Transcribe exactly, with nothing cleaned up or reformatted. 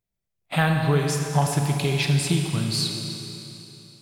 Hand wrist ossification sequence.